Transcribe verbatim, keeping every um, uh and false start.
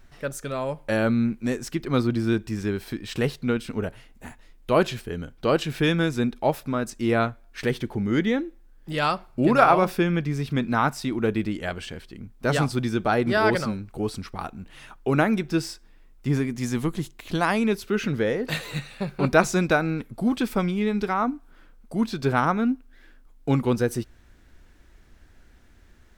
Ganz genau. Ähm, ne, es gibt immer so diese, diese f- schlechten deutschen, oder na, deutsche Filme. Deutsche Filme sind oftmals eher schlechte Komödien. Ja, Oder genau. aber Filme, die sich mit Nazi oder D D R beschäftigen. Das ja. sind so diese beiden ja, großen, genau. großen Sparten. Und dann gibt es diese, diese wirklich kleine Zwischenwelt. Und das sind dann gute Familiendramen, gute Dramen und grundsätzlich